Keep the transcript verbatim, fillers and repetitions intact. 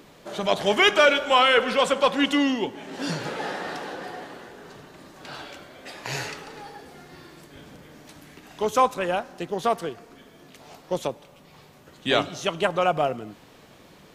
Ça va trop vite, hein, dites-moi, hein, vous jouez à soixante-dix-huit tours. Concentré, hein, t'es concentré. Concentre. Il, il se regarde dans la balle, même.